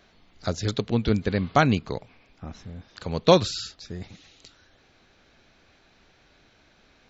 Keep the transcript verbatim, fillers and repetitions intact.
a cierto punto entré en pánico. Así es. Como todos. Sí.